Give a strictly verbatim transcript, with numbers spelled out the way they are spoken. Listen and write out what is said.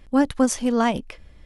What was he like?